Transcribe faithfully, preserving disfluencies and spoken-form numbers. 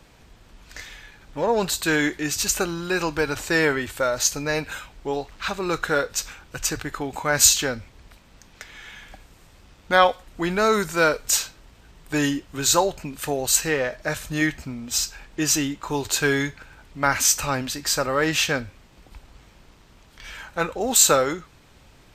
What I want to do is just a little bit of theory first, and then we'll have a look at a typical question. Now, we know that the resultant force here, F newtons, is equal to mass times acceleration. And also,